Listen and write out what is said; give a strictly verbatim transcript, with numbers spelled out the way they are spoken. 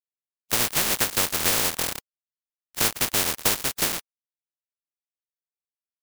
So we can make ourselves available to the people we're closest to.